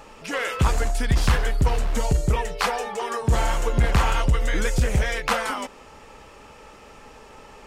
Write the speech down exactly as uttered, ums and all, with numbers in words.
Yeah, hop into the Chevy, four door, blow drone, wanna ride with me, ride with me, let your head down.